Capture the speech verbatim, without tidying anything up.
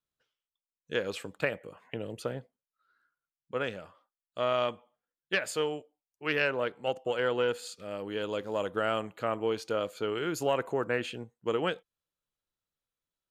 Yeah, it was from Tampa. You know what I'm saying? But anyhow, uh, yeah. So we had like multiple airlifts. Uh, we had like a lot of ground convoy stuff. So it was a lot of coordination. But it went